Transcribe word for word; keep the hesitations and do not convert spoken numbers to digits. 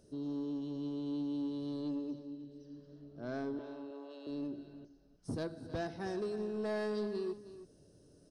آمين. سبح لله